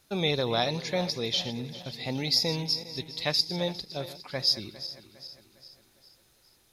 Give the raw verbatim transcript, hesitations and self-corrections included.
He also made a Latin translation of Henryson's The Testament of Cresses.